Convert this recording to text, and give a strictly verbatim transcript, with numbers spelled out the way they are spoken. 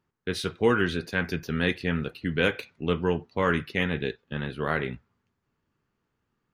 His supporters attempted to make him the Quebec Liberal Party candidate in his riding.